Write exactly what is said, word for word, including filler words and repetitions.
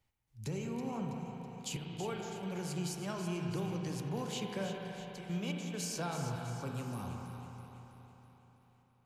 Да и он, чем больше он разъяснял ей доводы сборщика, тем меньше сам их понимал.